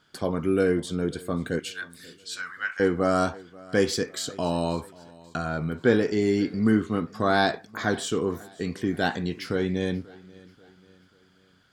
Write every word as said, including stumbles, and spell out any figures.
Tom had loads and loads of fun coaching him. So we went over basics of uh, mobility, movement prep, how to sort of include that in your training.